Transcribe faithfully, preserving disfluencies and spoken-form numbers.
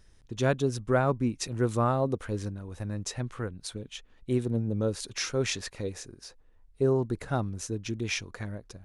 The judges browbeat and reviled the prisoner with an intemperance which, even in the most atrocious cases, ill becomes the judicial character.